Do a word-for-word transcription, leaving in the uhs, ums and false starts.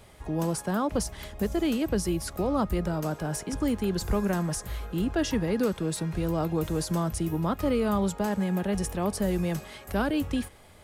skolas telpas, bet arī iepazīt skolā piedāvātās izglītības programmas, īpaši veidotos un pielāgotos mācību materiālus bērniem ar redzes traucējumiem, kā arī tif